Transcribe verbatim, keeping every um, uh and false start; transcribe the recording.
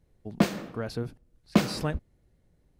aggressive. Slam.